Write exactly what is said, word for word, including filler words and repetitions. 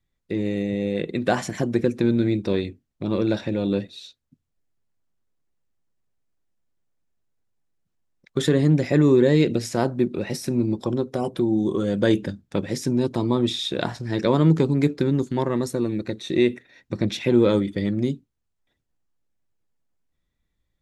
إيه... انت احسن حد اكلت منه مين طيب، وانا اقول لك حلو ولا وحش. كشري هند حلو ورايق، بس ساعات بيبقى بحس ان المقارنه بتاعته آه، بايته، فبحس ان هي طعمها مش احسن حاجه، او انا ممكن اكون جبت منه في مره مثلا ما كانش ايه، ما كانش حلو قوي، فاهمني.